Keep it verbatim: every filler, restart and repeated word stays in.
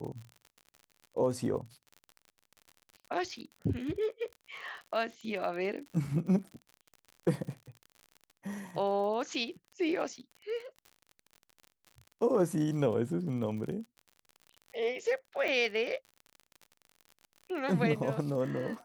Ocio. Oh, sí. Oh, sí, a ver. Oh, sí, sí, oh, sí. Oh, sí, no, eso es un nombre. Eh, ¿se puede? No, bueno. No, no, no.